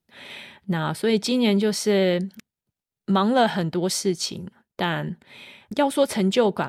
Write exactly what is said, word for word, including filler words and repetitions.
那所以今年就是忙了很多事情，但要说成就感